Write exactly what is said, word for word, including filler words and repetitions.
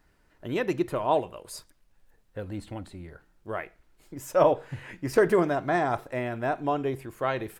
And you had to get to all of those. At least once a year. Right. So you start doing that math, and that Monday through Friday